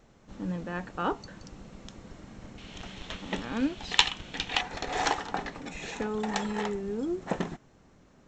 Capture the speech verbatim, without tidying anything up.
and then back up, and show you